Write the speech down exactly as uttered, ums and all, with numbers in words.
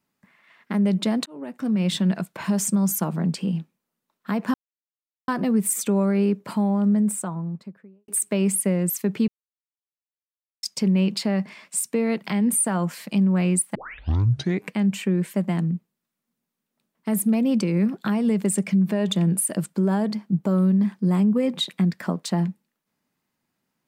and the gentle reclamation of personal sovereignty. I partner with story, poem, and song to create spaces for people to nature, spirit, and self in ways that are authentic and true for them. As many do, I live as a convergence of blood, bone, language, and culture.